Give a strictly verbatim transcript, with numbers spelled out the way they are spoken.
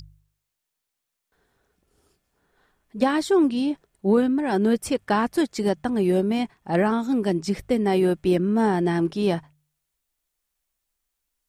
야숑기 오에머 노치 가츠치가 땅 요메 랑흥간 직대 나요 비마 남기